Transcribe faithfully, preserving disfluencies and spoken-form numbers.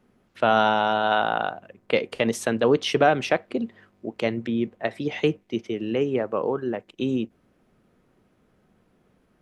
فكان السندوتش بقى مشكل، وكان بيبقى فيه حتة اللي هي بقول لك ايه.